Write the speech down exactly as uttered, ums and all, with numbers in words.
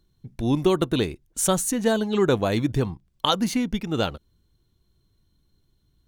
പൂന്തോട്ടത്തിലെ സസ്യജാലങ്ങളുടെ വൈവിധ്യം അതിശയിപ്പിക്കുന്നതാണ്.